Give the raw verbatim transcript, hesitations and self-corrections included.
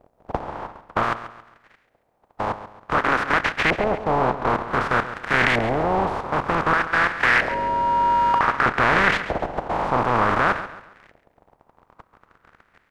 But as much people who is it thirty euros or something like that? one hundred dollars? Something like that?